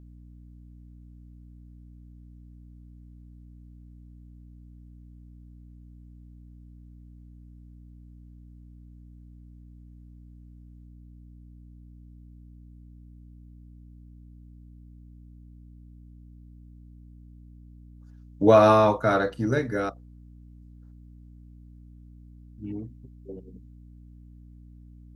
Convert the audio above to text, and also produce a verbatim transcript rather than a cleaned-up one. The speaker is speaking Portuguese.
Uau, cara, que legal. Muito bom.